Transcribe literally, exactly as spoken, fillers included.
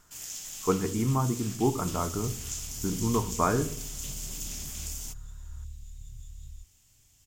Von der ehemaligen Burganlage sind nur noch Wall